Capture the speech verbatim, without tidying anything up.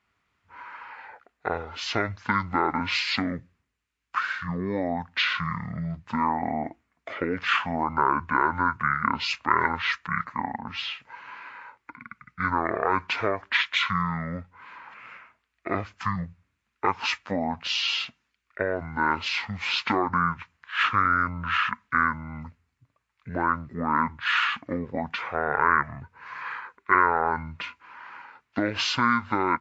uh, something that is so pure to their culture and identity as Spanish speakers. You know, I talked to a few experts on this who studied change in language over time, and they'll say that